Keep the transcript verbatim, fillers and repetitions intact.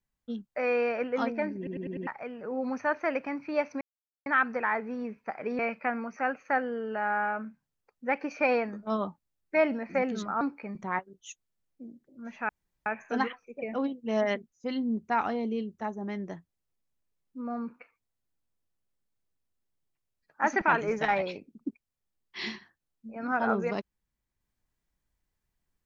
إيه. آآ ال آه اللي كان يعني ال ومسلسل اللي كان فيه ياسمين عبد العزيز تقريبًا، كان مسلسل زكي شان، آه، فيلم، زكي فيلم شان، آه ممكن. أنت عايش. مش بس عارفة أنا بس حاسة كده. أوي ال الفيلم بتاع آه يا ليل بتاع زمان ده. ممكن. آسف آسف على على الإزعاج. الإزعاج. يا نهار خلاص أبيض! بقى